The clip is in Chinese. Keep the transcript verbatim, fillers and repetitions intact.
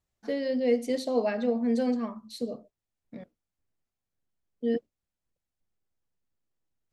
对对对，接受吧，就很正常，是的。嗯。